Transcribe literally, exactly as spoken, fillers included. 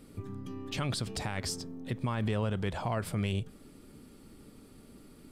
chunks of text, it might be a little bit hard for me